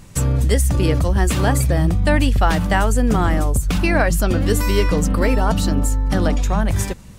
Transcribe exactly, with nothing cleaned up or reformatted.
This vehicle has less than thirty-five thousand miles. Here are some of this vehicle's great options: electronic stability,